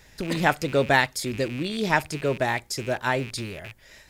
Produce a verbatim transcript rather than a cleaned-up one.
we have to go back to, that we have to go back to the idea